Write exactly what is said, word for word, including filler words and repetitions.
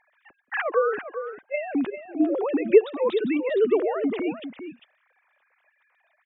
When it gets to the end of the warranty,